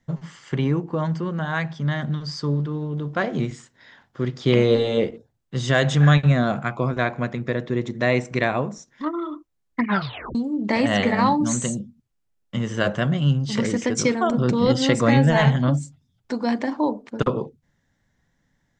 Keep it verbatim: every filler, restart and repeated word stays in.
frio quanto na, aqui na, no sul do, do país, porque já de manhã acordar com uma temperatura de dez graus, Em dez é, não graus, tem. Exatamente, é você isso tá que eu tô tirando falando. todas as Chegou o inverno. casacos do guarda-roupa.